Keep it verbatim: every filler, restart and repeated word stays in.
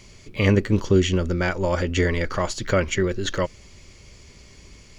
and the conclusion of the Matt Lawhead journey across the country with his girl.